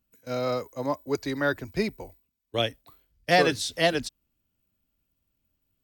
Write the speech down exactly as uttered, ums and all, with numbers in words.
uh, with the American people. Right. And so, it's and it's